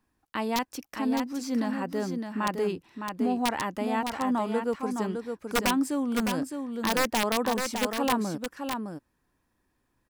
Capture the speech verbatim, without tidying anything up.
आइया थिकखानो बुजिनो हादों मादै महर आदाया टाउनाव लोगोफोरजों गोबां जौ लोङो आरो दावराव दावसिबो खालामो।